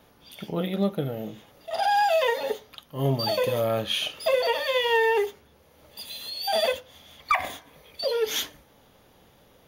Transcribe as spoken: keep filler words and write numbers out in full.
What are you looking at? Oh my gosh.